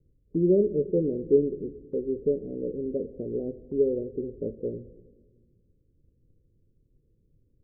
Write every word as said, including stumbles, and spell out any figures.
Iran also maintained its position on the index from last year ranking second.